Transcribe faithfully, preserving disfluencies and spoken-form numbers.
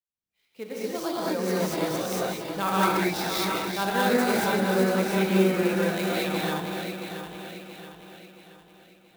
Okay, this is what like real real family looks like. Not my Greek family. Not a real family, like, like, like, like, like, you know.